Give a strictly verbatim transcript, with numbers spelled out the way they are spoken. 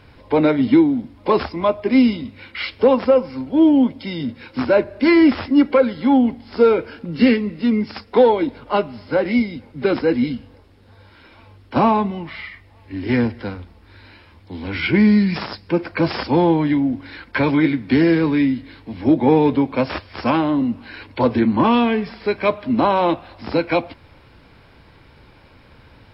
Понавью, посмотри, что за звуки, за песни польются день деньской от зари до зари. Там уж лето, ложись под косою, ковыль белый, в угоду косцам, подымайся копна за копной.